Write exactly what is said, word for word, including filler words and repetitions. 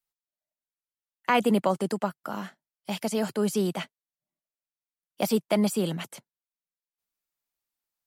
Äitini poltti tupakkaa. Ehkä se johtui siitä. Ja sitten ne silmät.